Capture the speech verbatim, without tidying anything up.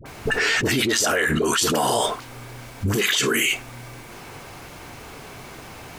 that he desired most of all, victory.